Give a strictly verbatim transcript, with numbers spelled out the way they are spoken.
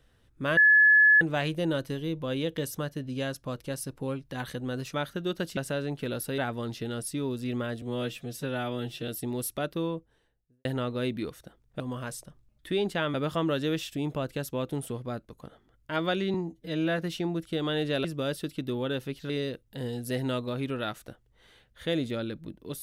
من وحید ناطقی با یه قسمت دیگه از پادکست پل در خدمتش. وقت دو تا چیز از این کلاس‌های روانشناسی و زیر مجموعه‌اش مثل روانشناسی مثبت و ذهن آگاهی بیفتم و ما هستم. توی این چند بخوام راجبش توی این پادکست باهاتون صحبت بکنم. اولین علتش این بود که من جلسه باعث شد که دوباره فکر ذهن آگاهی رو رفتم. خیلی جالب بود.